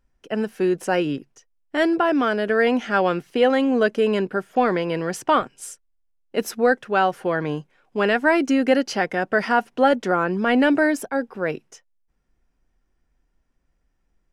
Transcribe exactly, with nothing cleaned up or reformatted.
and the foods I eat, and by monitoring how I'm feeling, looking, and performing in response. It's worked well for me. Whenever I do get a checkup or have blood drawn, my numbers are great.